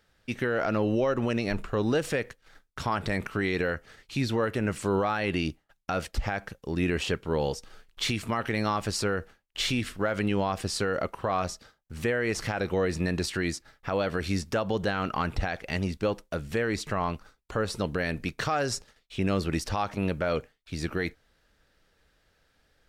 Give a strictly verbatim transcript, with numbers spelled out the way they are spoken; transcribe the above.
speaker, an award-winning and prolific content creator. He's worked in a variety of tech leadership roles, chief marketing officer, chief revenue officer across various categories and industries. However, he's doubled down on tech and he's built a very strong personal brand because he knows what he's talking about. He's a great